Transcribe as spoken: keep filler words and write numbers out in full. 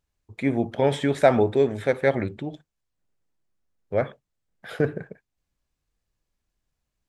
qui vous prend sur sa moto et vous fait faire le tour. Ouais.